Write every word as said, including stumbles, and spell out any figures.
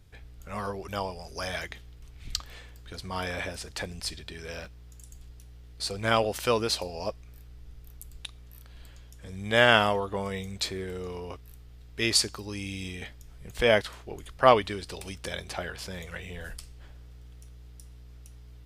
Now, now it won't lag, because Maya has a tendency to do that. So now we'll fill this hole up. And now we're going to basically, in fact, what we could probably do is delete that entire thing right here.